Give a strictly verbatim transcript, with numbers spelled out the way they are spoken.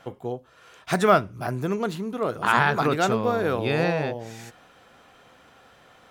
없고 하지만 만드는 건 힘들어요. 아, 많이 그렇죠. 가는 거예요. 예.